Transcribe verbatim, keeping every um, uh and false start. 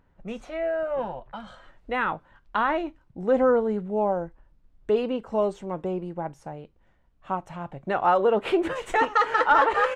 Me too. Oh. Now, I literally wore baby clothes from a baby website. Hot Topic. No, a Little King Petite. um,